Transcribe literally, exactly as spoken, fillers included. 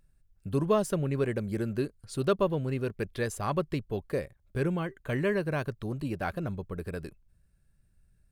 துர்வாச முனிவரிடம் இருந்து சுதபவ முனிவர் பெற்ற சாபத்தைப் போக்க பெருமாள் கள்ளழகராகத் தோன்றியதாக நம்பப்படுகிறது.